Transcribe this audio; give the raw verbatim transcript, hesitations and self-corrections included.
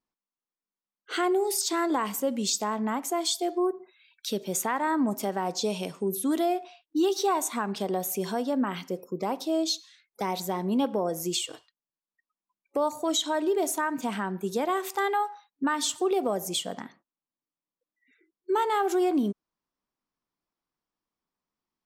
هنوز چند لحظه بیشتر نگذشته بود که پسرم متوجه حضور یکی از همکلاسی‌های مهد کودکش در زمین بازی شد. با خوشحالی به سمت همدیگه رفتن و مشغول بازی شدن. منم روی نیم